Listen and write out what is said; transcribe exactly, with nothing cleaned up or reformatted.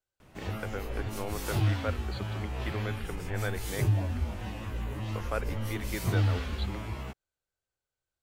انت فاهم تحس ان هو مثلا في فرق ستمية كيلو متر من هنا لهناك، ففرق كبير جدا او خمسمية